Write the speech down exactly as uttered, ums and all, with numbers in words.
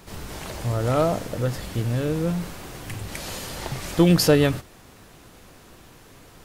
Voilà, la batterie est neuve. Donc ça vient